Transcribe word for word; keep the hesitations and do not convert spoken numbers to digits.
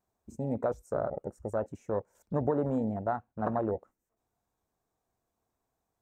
с ними кажется, так сказать, еще, ну, более-менее, да, нормалек.